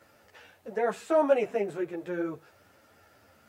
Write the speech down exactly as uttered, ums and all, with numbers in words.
There are so many things we can do